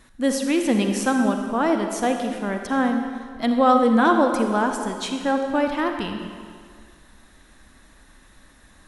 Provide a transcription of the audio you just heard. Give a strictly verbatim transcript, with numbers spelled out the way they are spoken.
This reasoning somewhat quieted Psyche for a time, and while the novelty lasted, she felt quite happy.